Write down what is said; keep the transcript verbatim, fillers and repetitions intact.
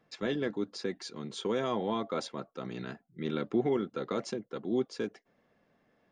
Väljakutseks on sojaoa kasvatamine, mille puhul ta katsetab uudset